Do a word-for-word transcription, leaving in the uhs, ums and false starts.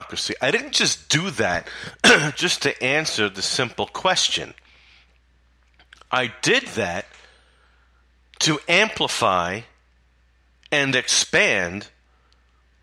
democracy. I didn't just do that just to answer the simple question. I did that to amplify and expand